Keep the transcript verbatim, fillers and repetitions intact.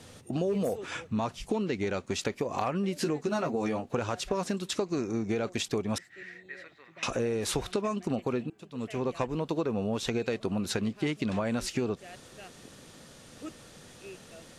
もも巻き込んで下落した今日安立ろくななごよん、これ はちパーセント 近く下落しております。えー、ソフトバンクもこれちょっと後ほど株のところでも申し上げたいと思うんですが、日経平均のマイナス強度